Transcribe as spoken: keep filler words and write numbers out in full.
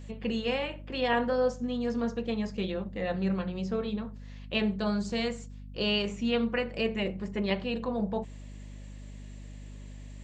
Crié criando dos niños más pequeños que yo, que eran mi hermano y mi sobrino. Entonces, eh, siempre eh, te- pues tenía que ir como un poco